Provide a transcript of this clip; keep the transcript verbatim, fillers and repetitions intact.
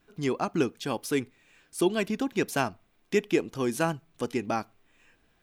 nhiều áp lực cho học sinh. Số ngày thi tốt nghiệp giảm, tiết kiệm thời gian và tiền bạc.